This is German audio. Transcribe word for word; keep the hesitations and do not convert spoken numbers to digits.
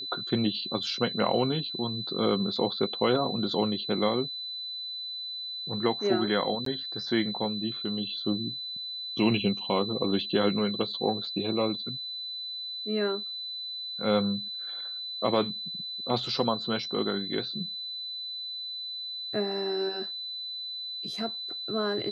K finde ich, also schmeckt mir auch nicht und ähm, ist auch sehr teuer und ist auch nicht halal und Lockvogel Ja. ja auch nicht. Deswegen kommen die für mich so, so nicht in Frage. Also ich gehe halt nur in Restaurants, die halal sind. Ja. Ähm, aber hast du schon mal einen Smashburger gegessen? Äh, Ich habe mal